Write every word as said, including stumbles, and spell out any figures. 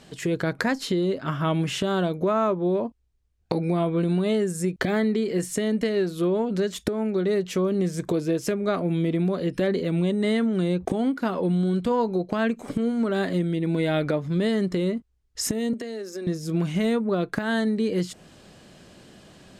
akacweka kakye aha mushaara gwabo ogwa buri mwezi kandi esente ezo z'ekitongore ekyo nizikozesebwa omu mirimo etari emwe n'emwe kwonka omuntu ogwo ku arikuhuumura emirimo ya gavumenti sente ezi nizimuheebwa kandi